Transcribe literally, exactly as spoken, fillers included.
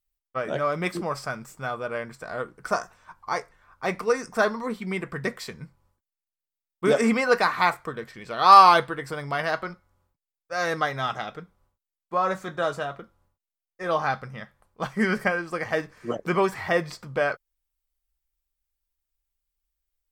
But like, no, it makes more sense now that I understand. Cause I, I, I glazed because I remember he made a prediction. Yeah. He made like a half prediction. He's like, "Ah, oh, I predict something might happen. It might not happen, but if it does happen, it'll happen here." Like it was kind of just like a hedge, right. The most hedged bet.